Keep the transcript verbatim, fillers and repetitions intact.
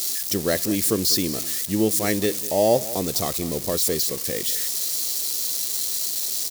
directly from SEMA. You will find it all on the Talking Mopars Facebook page.